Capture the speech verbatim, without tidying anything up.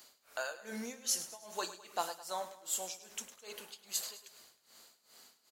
Euh, le mieux, c'est de ne pas envoyer, par exemple, son jeu tout prêt, tout illustré, tout